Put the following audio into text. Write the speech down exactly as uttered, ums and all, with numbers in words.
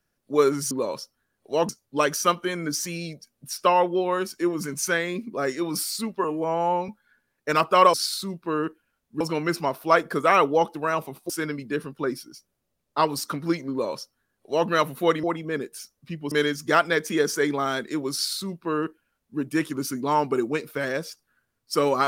was lost. Walked like something to see Star Wars. It was insane. Like it was super long. And I thought I was super, I was going to miss my flight because I had walked around for sending me different places. I was completely lost. Walked around for forty, forty minutes, people's minutes, got in that T S A line. It was super ridiculously long, but it went fast. So I